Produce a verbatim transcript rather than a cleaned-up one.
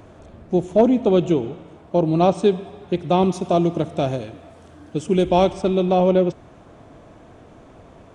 वो फौरी तवज्जो और मुनासिब इक़दाम से ताल्लुक़ रखता है। रसूल पाक सल्लल्लाहु अलैहि वसल्लम